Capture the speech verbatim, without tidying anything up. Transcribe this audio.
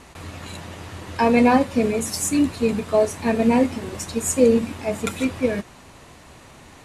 I'm an alchemist simply because I'm an alchemist, he said as he prepared.